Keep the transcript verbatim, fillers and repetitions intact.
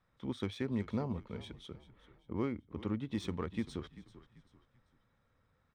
Вы совсем не к нам относится. Вы потрудитесь обратиться в